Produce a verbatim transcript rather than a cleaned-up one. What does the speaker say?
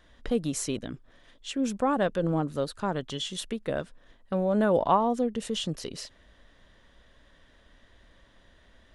Peggy see them. She was brought up in one of those cottages you speak of, and will know all their deficiencies.